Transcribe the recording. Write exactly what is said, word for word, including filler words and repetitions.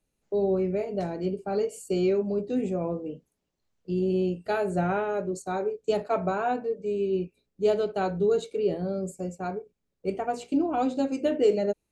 Foi verdade. Ele faleceu muito jovem e casado, sabe? Tinha acabado de, de adotar duas crianças, sabe? Ele estava, acho que, no auge da vida dele, né?